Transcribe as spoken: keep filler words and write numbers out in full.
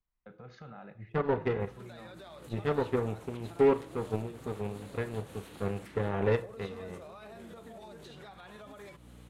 personale. Diciamo che, diciamo che è un concorso comunque con un premio sostanziale e